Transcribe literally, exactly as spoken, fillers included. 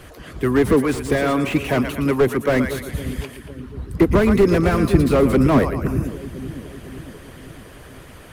The river was down, she camped on the riverbanks. It rained in the mountains overnight.